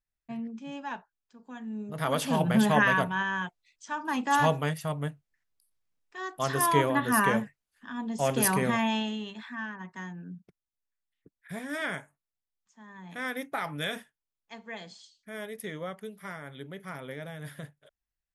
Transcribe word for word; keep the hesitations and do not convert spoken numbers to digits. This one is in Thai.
เป็นที่แบบทุกคนต้องถามพูดถึว่าชอบไหมงฮือฮาชอบไหมก่อนมากชอบไหมก็ชอบไหมชอบไหม ก็ on ช the อบ scale นะ on the คะ scale on the on the scale ให้ scale ห้าละกันห้าใช่ ห้านี่ต่ำนะ average ห้านี่ถือว่าเพิ่งผ่านหรือไม่ผ่านเลยก็ได้นะ